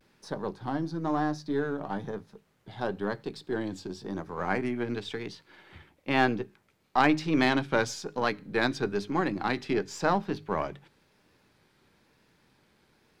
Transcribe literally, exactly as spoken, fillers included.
Several times in the last year, I have had direct experiences in a variety of industries. And I T manifests, like Dan said this morning, I T itself is broad.